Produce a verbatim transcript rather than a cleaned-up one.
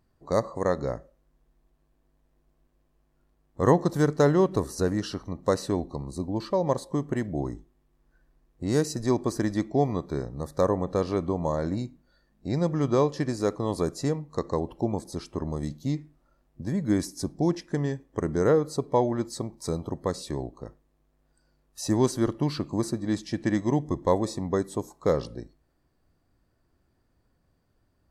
в руках врага. Рокот вертолетов, зависших над поселком, заглушал морской прибой. Я сидел посреди комнаты на втором этаже дома Али и наблюдал через окно за тем, как ауткумовцы-штурмовики, двигаясь цепочками, пробираются по улицам к центру поселка. Всего с вертушек высадились четыре группы по восемь бойцов в каждой.